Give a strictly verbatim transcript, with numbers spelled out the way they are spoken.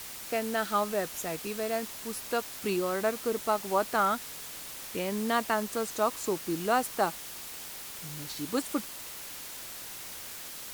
तेन्ना हांव वॅबसायटीवेल्यान पुस्तक प्री ऑर्डर करपाक वतां तेन्ना तांचो स्टॉक सोंपिल्लो आसता. नशीबच फुट